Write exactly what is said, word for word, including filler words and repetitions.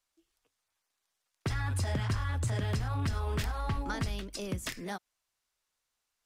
I to the I to the no, no, no. My name is No.